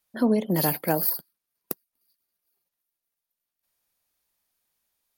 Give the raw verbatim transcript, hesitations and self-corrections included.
Anghywir yn yr arbrawf.